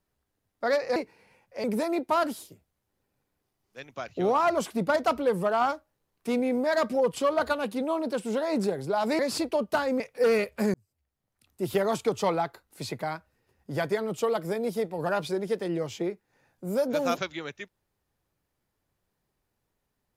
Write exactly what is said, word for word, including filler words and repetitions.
Ρε, ε, δεν υπάρχει. Δεν υπάρχει. Ο άλλος χτυπάει τα πλευρά την ημέρα που ο Τσόλακ ανακοινώνεται στους Rangers. Δηλαδή, εσύ το time... Ε, ε, τυχερός και ο Τσόλακ, φυσικά. Γιατί αν ο Τσόλακ δεν είχε υπογράψει, δεν είχε τελειώσει... Δεν, δεν τον... θα φεύγει με τίποτα.